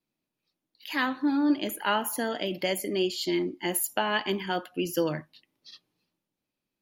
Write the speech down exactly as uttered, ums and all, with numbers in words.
Calhoun is also a designation as spa and health resort.